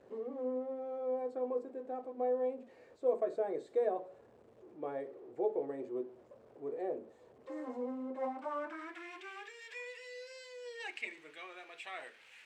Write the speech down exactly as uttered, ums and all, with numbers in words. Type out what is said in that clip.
Mm, that's almost at the top of my range. So if I sang a scale, my vocal range would would end. I can't even go that much higher.